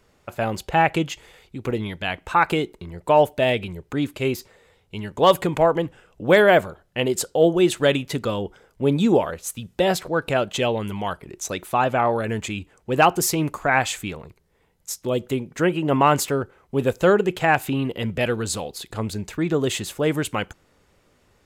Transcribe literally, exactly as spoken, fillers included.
A Founds package. You put it in your back pocket, in your golf bag, in your briefcase, in your glove compartment, wherever, and it's always ready to go when you are. It's the best workout gel on the market. It's like five hour energy without the same crash feeling. It's like drinking a Monster with a third of the caffeine and better results. It comes in three delicious flavors. My